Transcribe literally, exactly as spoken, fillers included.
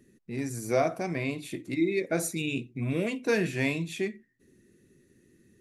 Exatamente. E assim, muita gente